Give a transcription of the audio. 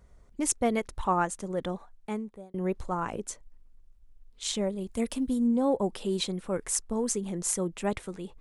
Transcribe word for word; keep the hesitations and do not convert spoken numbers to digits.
Miss Bennet paused a little, and then replied, "Surely there can be no occasion for exposing him so dreadfully,